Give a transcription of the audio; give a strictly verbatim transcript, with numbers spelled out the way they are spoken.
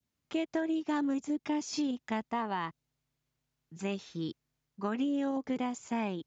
受け取りが難しい方は、ぜひご利用ください。